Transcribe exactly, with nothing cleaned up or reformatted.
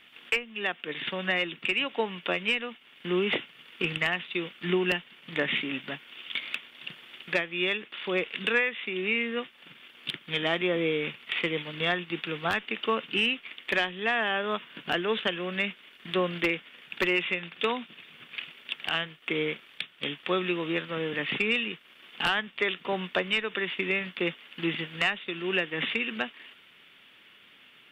en la persona del querido compañero Luis Ignacio Lula da Silva. Gadiel fue recibido en el área de ceremonial diplomático y trasladado a los salones donde presentó ante el pueblo y gobierno de Brasil, ante el compañero presidente Luis Ignacio Lula da Silva,